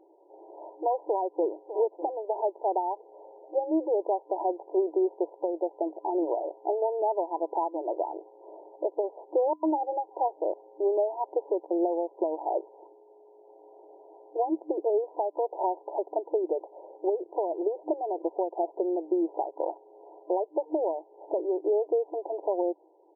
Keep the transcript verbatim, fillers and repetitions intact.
Most likely, with some of the heads cut off, you'll need to adjust the heads to reduce the spray distance anyway, and you'll never have a problem again. If there's still not enough pressure, you may have to switch to lower flow heads. Once the A cycle test has completed, wait for at least a minute before testing the B cycle. Like before, set your irrigation controllers